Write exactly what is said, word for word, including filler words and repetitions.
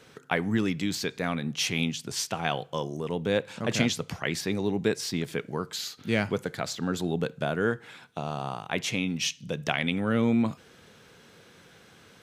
I really do sit down and change the style a little bit. Okay. I change the pricing a little bit, see if it works yeah. with the customers a little bit better. Uh, I changed the dining room.